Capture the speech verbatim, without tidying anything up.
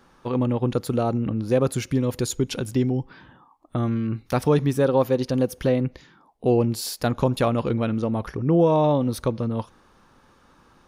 auch immer noch runterzuladen und selber zu spielen auf der Switch als Demo. Ähm, da freue ich mich sehr drauf, werde ich dann Let's Playen. Und dann kommt ja auch noch irgendwann im Sommer Klonoa und es kommt dann noch